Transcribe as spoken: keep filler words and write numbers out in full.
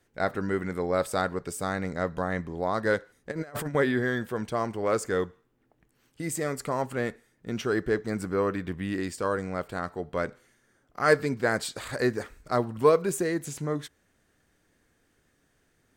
after moving to the left side with the signing of Brian Bulaga. And now from what you're hearing from Tom Telesco, he sounds confident in Trey Pipkins' ability to be a starting left tackle, but I think that's, it, I would love to say it's a smoke.